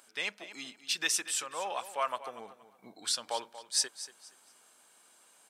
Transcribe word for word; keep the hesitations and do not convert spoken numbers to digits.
tempo e te decepcionou a forma como o São Paulo se